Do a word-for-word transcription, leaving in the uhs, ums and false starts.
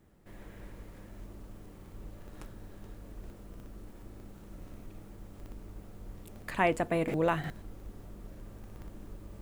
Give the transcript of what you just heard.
ใครจะไปรู้ล่ะ